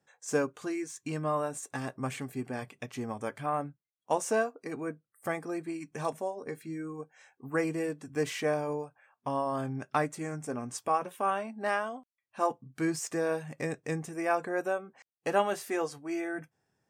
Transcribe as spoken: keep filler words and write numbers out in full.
So please email us at mushroomfeedback at gmail dot com. Also, it would frankly be helpful if you rated the show on iTunes and on Spotify now. Help boost uh, in- into the algorithm. It almost feels weird